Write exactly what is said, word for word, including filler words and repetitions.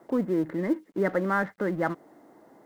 деятельность, и я понимаю, что я